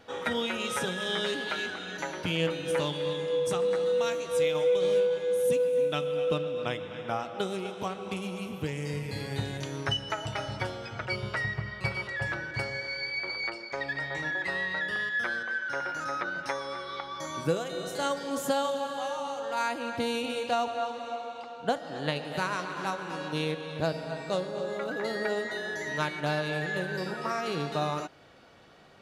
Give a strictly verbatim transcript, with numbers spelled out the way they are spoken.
vui rơi tiền sông trăm mái chèo bơi xích nâng tuần đành đã nơi quan đi về. Dưới sông sâu có loài thi đông, đất lạnh giang long miền thần cơ ngàn đời lưu mãi còn.